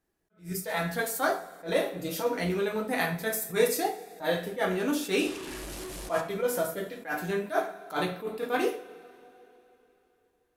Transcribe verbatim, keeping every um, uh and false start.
ডিজিজটা anthrax হয়, তাহলে যেসব অ্যানিমালের মধ্যে অ্যানথ্রাক্স হয়েছে তাদের থেকে আমি যেন সেই পার্টিকুলার সাসপেক্টেড প্যাথোজেনটা কালেক্ট করতে পারি